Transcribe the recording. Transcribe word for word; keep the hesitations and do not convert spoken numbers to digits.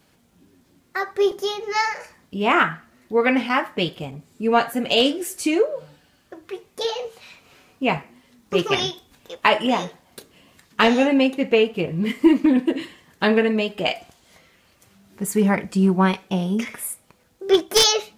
A bacon? Yeah, we're going to have bacon. You want some eggs too? Bacon? Yeah, bacon. bacon. I, yeah, I'm going to make the bacon. I'm going to make it. But sweetheart, do you want eggs? Bacon.